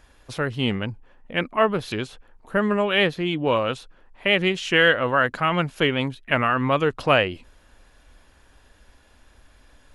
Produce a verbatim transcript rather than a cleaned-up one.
are human, and Arbaces, criminal as he was, had his share of our common feelings and our mother clay.